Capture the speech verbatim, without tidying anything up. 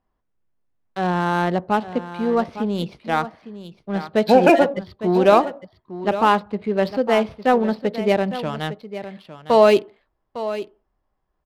Uhm, la parte più a sinistra, una specie di verde scuro, la parte più verso destra una specie di arancione. Poi